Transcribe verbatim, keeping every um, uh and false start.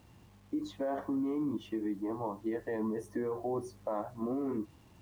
هیچ‌وقت نمی‌شه بگه ماهی قرمز توی حوض فهموند.